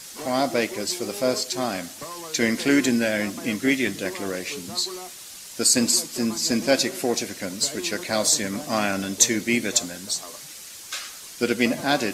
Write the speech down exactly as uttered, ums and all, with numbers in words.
require bakers for the first time to include in their ingredient declarations the syn syn synthetic fortificants, which are calcium, iron and two B vitamins, that have been added